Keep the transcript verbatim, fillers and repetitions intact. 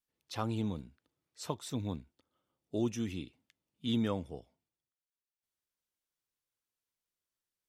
장희문, 석승훈, 오주희, 이명호.